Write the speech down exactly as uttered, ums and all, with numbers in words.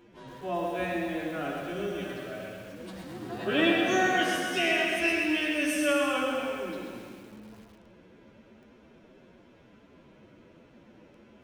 Well, then you're not doing it right. Reverse dancing Minnesota!